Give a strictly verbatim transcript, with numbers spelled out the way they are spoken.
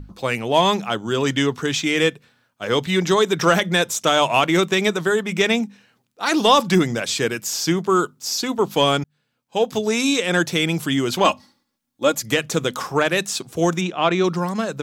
playing along. I really do appreciate it. I hope you enjoyed the Dragnet-style audio thing at the very beginning. I love doing that shit. It's super, super fun. Hopefully entertaining for you as well. Let's get to the credits for the audio drama at the